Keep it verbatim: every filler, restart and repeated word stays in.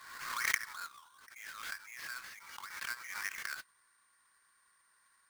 Confirmado. Los Anisas se encuentran en el